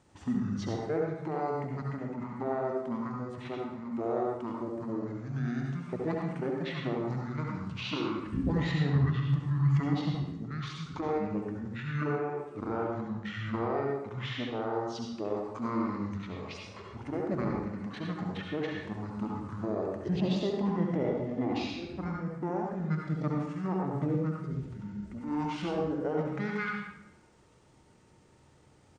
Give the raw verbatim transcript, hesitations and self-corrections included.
felice. Ogni tanto mettono quelle date, vengono fissate delle date proprio imminenti, ma poi purtroppo si va al duemilaventicinque. Quando sono le radiologia, radiologia, rissonanze, tacche, inchieste. Purtroppo le radiologie non si possono permettere di fare. Cosa sta per notare adesso? Per notare un'ecografia a nome pubblico. Dove siamo al